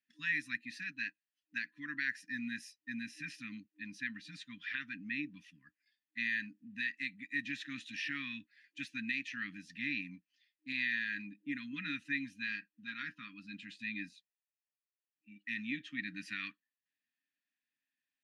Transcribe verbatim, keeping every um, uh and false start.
plays, like you said, that that quarterbacks in this in this system in San Francisco haven't made before. And that it it just goes to show just the nature of his game. And, you know, one of the things that, that I thought was interesting is, and you tweeted this out,